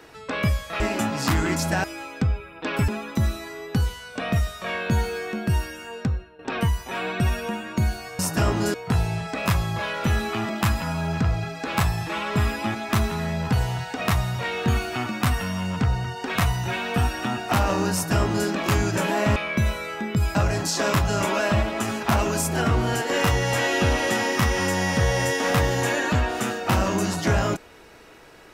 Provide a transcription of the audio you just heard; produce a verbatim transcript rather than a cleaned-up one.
Stumbling through the hay, out and shoved away. I was stumbling in, I was drowned.